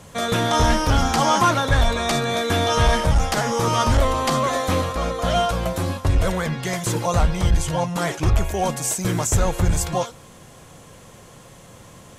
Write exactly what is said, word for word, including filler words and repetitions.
And when gang, so all I need is one mic. Looking forward to seeing myself in the spot.